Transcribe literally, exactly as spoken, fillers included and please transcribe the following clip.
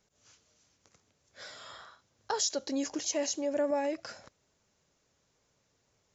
а что ты не включаешь мне вороваек